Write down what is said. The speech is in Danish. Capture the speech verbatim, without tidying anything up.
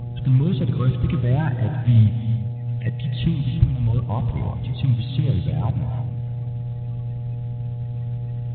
Så den modsatte grøft, det kan være, at vi, at de ting, vi på en måde oplever, de ting, vi ser i verden,